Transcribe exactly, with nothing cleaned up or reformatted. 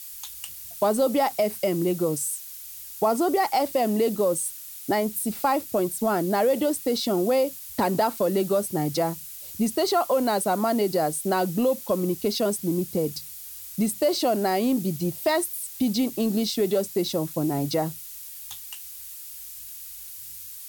Wazobia F M Lagos. Wazobia F M Lagos ninety-five point one na radio station wey tanda for Lagos, Naija. The station owners and managers na Globe Communications Limited. The station na im be the first Pidgin English radio station for Naija.